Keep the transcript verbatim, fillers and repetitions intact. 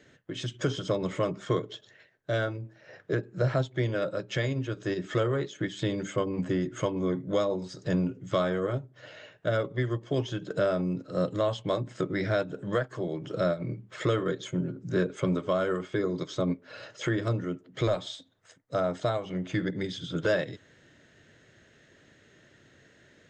which has put us on the front foot. Um, it, there has been a, a change of the flow rates we've seen from the from the wells in Viura. Uh, we reported um, uh, last month that we had record um, flow rates from the from the Viura field of some three hundred plus uh, thousand cubic meters a day.